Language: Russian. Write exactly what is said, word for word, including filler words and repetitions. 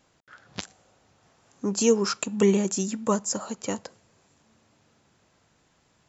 девушки бляди ебаться хотят